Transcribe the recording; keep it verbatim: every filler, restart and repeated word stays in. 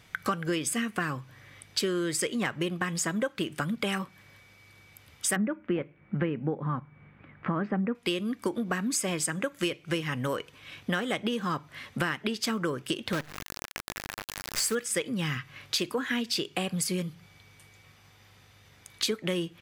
còn người ra vào, trừ dãy nhà bên ban giám đốc thì vắng teo. Giám đốc Việt về bộ họp, Phó Giám đốc Tiến cũng bám xe Giám đốc Việt về Hà Nội, nói là đi họp và đi trao đổi kỹ thuật. Suốt dãy nhà chỉ có hai chị em Duyên. Trước đây,